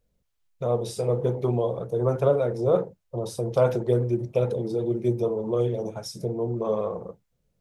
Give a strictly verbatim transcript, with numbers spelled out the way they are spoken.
لا بس انا بجد هما تقريبا ثلاث اجزاء، انا استمتعت بجد بالثلاث اجزاء دول جدا والله، يعني حسيت ان هم